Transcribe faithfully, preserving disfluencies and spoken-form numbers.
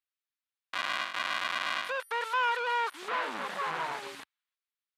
Super Mario!